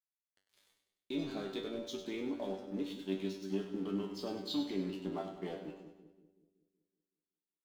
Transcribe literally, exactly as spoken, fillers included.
Inhalte können zudem auch nicht registrierten Benutzern zugänglich gemacht werden.